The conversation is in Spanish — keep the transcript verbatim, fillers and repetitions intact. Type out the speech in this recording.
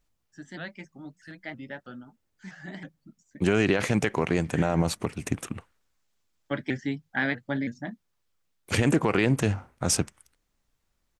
Se se ve que es como que es el candidato, ¿no? No sé. Yo diría gente corriente, nada más por el título. Porque sí, a ver cuál es, ¿eh? Gente corriente, acep-